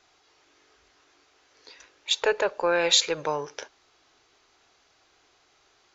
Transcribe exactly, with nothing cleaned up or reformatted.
что такое эшли болт